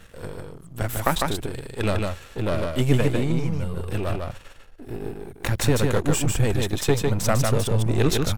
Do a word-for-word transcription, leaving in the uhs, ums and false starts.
øh, være frastøtte, eller, eller, eller ikke være enige med, eller øh, karakterer, der gør usympatiske ting, men samtidig som vi elsker.